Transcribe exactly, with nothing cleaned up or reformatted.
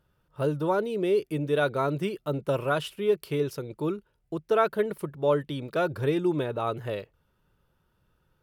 हल्द्वानी में इंदिरा गांधी अंतर्राष्ट्रीय खेल संकुल उत्तराखंड फ़ुटबॉल टीम का घरेलू मैदान है।